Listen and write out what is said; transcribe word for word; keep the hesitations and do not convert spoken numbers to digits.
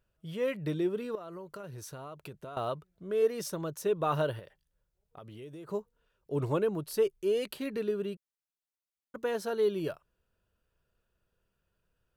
ये डिलीवरी वालों का हिसाब किताब मेरी समझ से बाहर है। अब ये देखो, उन्होंने मुझसे एक ही डिलीवरी पैसा ले लिया।